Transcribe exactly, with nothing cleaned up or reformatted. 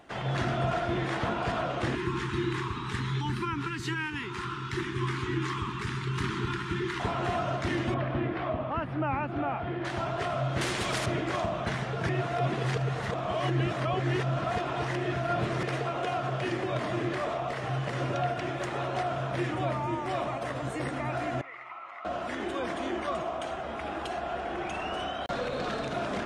اسمع اسمع